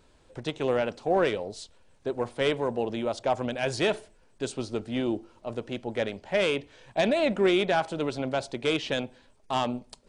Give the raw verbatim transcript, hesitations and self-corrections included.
particular editorials that were favorable to the U S government, as if this was the view of the people getting paid. And they agreed, after there was an investigation, um,